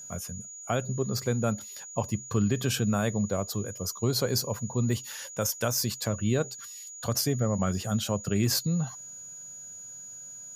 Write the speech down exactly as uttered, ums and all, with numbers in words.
als in alten Bundesländern, auch die politische Neigung dazu etwas größer ist, offenkundig, dass das sich tariert. Trotzdem, wenn man mal sich anschaut, Dresden,